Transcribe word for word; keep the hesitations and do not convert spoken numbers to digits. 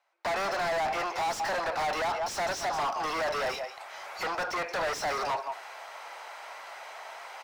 പരേതനായ എൻ ഭാസ്കരന്റെ ഭാര്യ സരസമ്മ നിര്യാതയായി. എൺപത്തിയെട്ട് വയസ്സായിരുന്നു.